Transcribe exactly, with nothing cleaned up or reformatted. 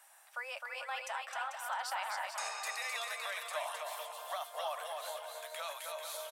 Free at greenlight.com slash iHeart. Today on the Great Talk, Rough Waters, The Ghost,